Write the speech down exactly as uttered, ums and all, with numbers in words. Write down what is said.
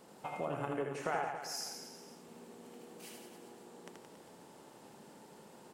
one hundred tracks.